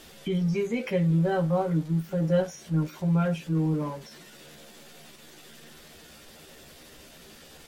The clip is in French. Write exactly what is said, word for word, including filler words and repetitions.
Il disait qu'elle devait avoir le goût fadasse d'un fromage de Hollande.